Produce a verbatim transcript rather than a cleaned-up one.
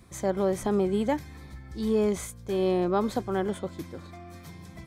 hacerlo de esa medida y este vamos a poner los ojitos.